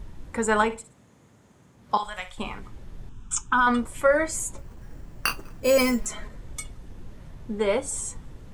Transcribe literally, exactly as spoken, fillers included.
because I liked all that I can. Um, first is this.